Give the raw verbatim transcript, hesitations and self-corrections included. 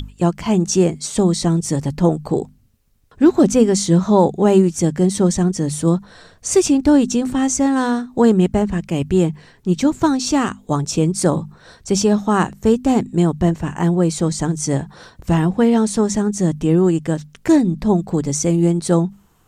要看见受伤者的痛苦。如果这个时候外遇者跟受伤者说，事情都已经发生了，我也没办法改变，你就放下往前走，这些话非但没有办法安慰受伤者，反而会让受伤者跌入一个更痛苦的深渊中。